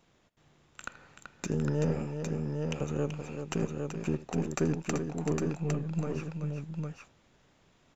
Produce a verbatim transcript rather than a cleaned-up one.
Ты не, ты не, ты, ты, ты, ты, ты такой нудный, нудный.